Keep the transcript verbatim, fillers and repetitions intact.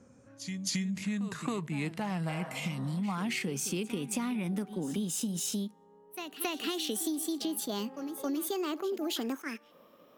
今天特别带来凯尼瓦舍写给家人的鼓励信息。在开始信息之前，我们先来攻读神的话。